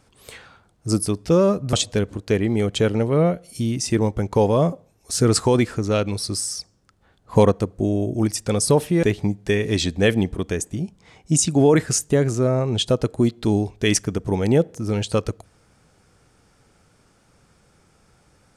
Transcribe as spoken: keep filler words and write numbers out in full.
За целта нашите репортери Мила Чернева и Сирма Пенкова се разходиха заедно с хората по улиците на София, техните ежедневни протести и си говориха с тях за нещата, които те искат да променят, за нещата,